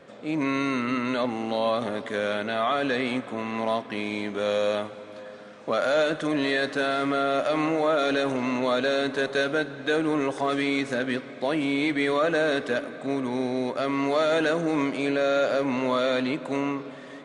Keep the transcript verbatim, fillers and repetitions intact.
إن الله كان عليكم رقيبا وآتوا اليتامى أموالهم ولا تتبدلوا الخبيث بالطيب ولا تأكلوا أموالهم إلى أموالكم